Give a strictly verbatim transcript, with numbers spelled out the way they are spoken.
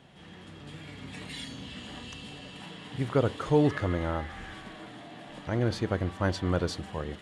You've got a cold coming on. I'm gonna see if I can find some medicine for you.